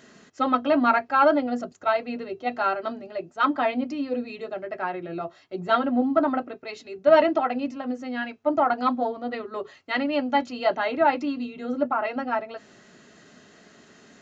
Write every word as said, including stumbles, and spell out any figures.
So മക്കളെ മറക്കാതെ നിങ്ങൾ സബ്സ്ക്രൈബ് ചെയ്ത് വെക്കുക. കാരണം നിങ്ങൾ എക്സാം കഴിഞ്ഞിട്ട് ഈ ഒരു വീഡിയോ കണ്ടിട്ട് കാര്യമില്ലല്ലോ. എക്സാമിന് മുമ്പ് നമ്മുടെ പ്രിപ്പറേഷൻ ഇതുവരെയും തുടങ്ങിയിട്ടില്ല മിസ്സേ, ഞാൻ ഇപ്പം തുടങ്ങാൻ പോകുന്നതേ ഉള്ളൂ, ഞാനിനി എന്താ ചെയ്യുക, ധൈര്യമായിട്ട് ഈ വീഡിയോസിൽ പറയുന്ന കാര്യങ്ങൾ